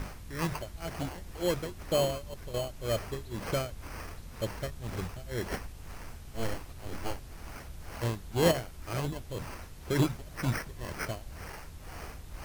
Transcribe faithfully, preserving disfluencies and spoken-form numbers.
experience of hockey or baseball. I also offer updated charts of Penguins and Pirates. Oh, oh, oh. And yeah, I'm up a pretty lucky